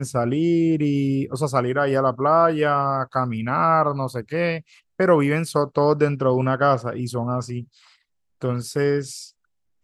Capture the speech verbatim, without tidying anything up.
salir y, o sea, salir ahí a la playa, caminar, no sé qué, pero viven so- todos dentro de una casa y son así. Entonces,